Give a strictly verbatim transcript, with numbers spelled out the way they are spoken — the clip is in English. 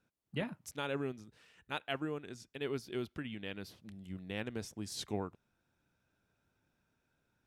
Yeah, it's not everyone's. Not everyone is, and it was it was pretty unanimous, unanimously scored.